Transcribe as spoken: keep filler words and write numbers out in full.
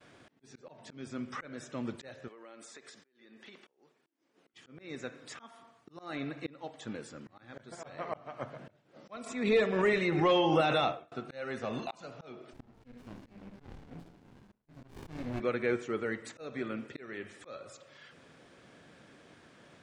This is optimism premised on the death of around six billion people, which for me is a tough line in optimism, I have to say. Once you hear him really roll that up, that there is a lot of hope, we've got to go through a very turbulent period first.